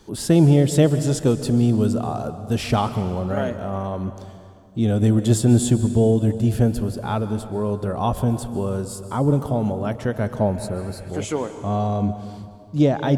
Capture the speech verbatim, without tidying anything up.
Same here. San Francisco, to me, was uh, the shocking one, right? right. Um, you know, they were just in the Super Bowl. Their defense was out of this world. Their offense was, I wouldn't call them electric. I call them serviceable. For sure. Um, yeah, I